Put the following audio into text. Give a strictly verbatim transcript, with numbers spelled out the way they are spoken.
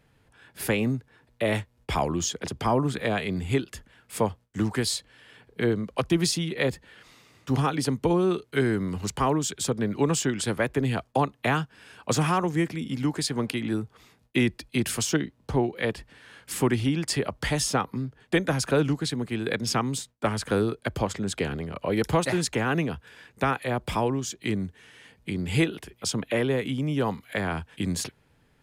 fan af Paulus. Altså Paulus er en helt for Lukas. Øhm, og det vil sige, at du har ligesom både øhm, hos Paulus sådan en undersøgelse af, hvad den her ånd er, og så har du virkelig i Lukas evangeliet et, et forsøg på at få det hele til at passe sammen. Den, der har skrevet Lukas evangeliet, er den samme, der har skrevet Apostlenes gerninger. Og i Apostlenes ja. gerninger, der er Paulus en, en helt, som alle er enige om, er en